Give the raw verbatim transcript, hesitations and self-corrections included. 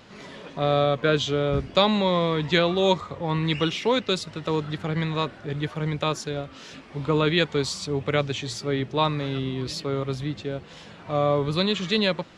Опять же, там диалог, он небольшой, то есть вот это вот деформентация в голове, то есть упорядочить свои планы и свое развитие. В зоне отчуждения